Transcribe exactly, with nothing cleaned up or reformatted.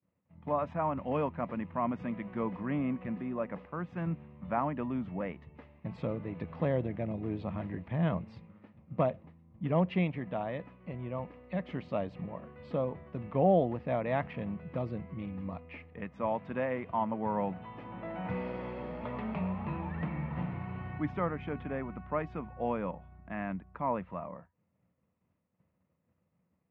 Plus, how an oil company promising to go green can be like a person vowing to lose weight. And so they declare they're going to lose one hundred pounds. But you don't change your diet and you don't exercise more. So the goal without action doesn't mean much. It's all today on The World. We start our show today with the price of oil and cauliflower.